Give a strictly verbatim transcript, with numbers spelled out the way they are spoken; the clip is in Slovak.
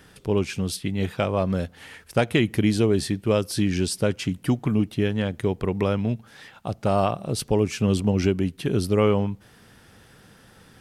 spoločnosti nechávame v takej krízovej situácii, že stačí ťuknutie nejakého problému a tá spoločnosť môže byť zdrojom